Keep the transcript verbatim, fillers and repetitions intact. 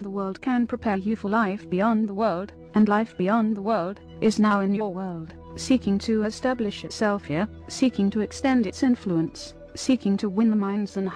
The world can prepare you for life beyond the world, and life beyond the world is now in your world, seeking to establish itself here, seeking to extend its influence, seeking to win the minds and